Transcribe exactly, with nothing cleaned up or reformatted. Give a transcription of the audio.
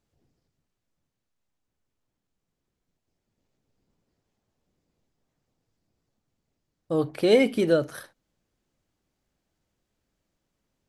Ok, qui d'autre?